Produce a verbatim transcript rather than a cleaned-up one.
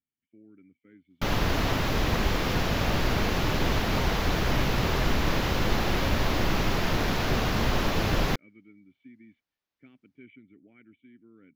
forward in the phases. Other than to see these competitions at wide receiver, at